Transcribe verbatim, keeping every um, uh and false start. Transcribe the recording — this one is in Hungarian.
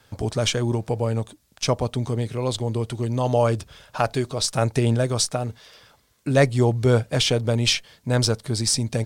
A pótlás Európa-bajnok csapatunk, amikről azt gondoltuk, hogy na majd, hát ők aztán tényleg, aztán legjobb esetben is nemzetközi szinten